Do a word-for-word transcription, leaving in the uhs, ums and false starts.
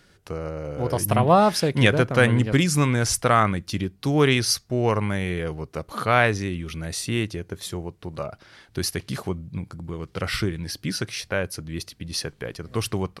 Это... Вот острова всякие, Нет, да, это непризнанные страны, территории спорные, вот Абхазия, Южная Осетия, это все вот туда. То есть таких вот, ну, как бы вот расширенный список считается двести пятьдесят пять. Это то, что вот